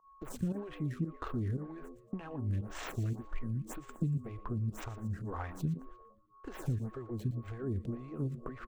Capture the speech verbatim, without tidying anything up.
The snow is usually clear, with now and then a slight appearance of thin vapor in the southern horizon. This, however, was invariably of brief